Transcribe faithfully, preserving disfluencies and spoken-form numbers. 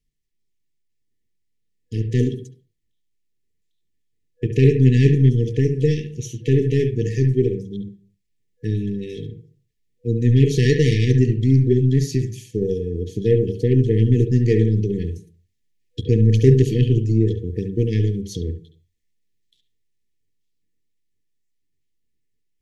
التالت التالت من هجم مرتدة، بس التالت ده بنحبه لأنه آه نيمار ساعتها هيعادل بيه جون ميسي في في دوري الأبطال، فهم الاتنين جايبين عندهم يعني، وكان مرتد في آخر دقيقة، فكان جون عالمي بصراحة.